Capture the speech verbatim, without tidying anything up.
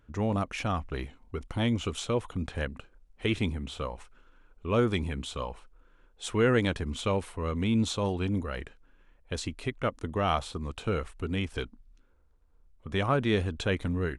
drawn up sharply, with pangs of self-contempt, hating himself, loathing himself, swearing at himself for a mean-souled ingrate, as he kicked up the grass and the turf beneath it. But the idea had taken root.